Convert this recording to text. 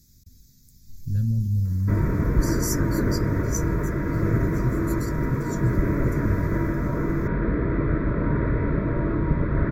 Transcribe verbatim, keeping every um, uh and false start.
L'amendement numéro six cent soixante-dix-sept relatif aux sociétés titulaires de patrimoine.